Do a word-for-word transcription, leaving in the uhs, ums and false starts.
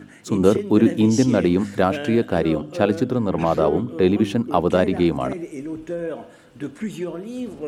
സുന്ദർ ഒരു ഇന്ത്യൻ നടിയും രാഷ്ട്രീയക്കാരിയും ചലച്ചിത്ര നിർമ്മാതാവും ടെലിവിഷൻ അവതാരികയുമാണ്.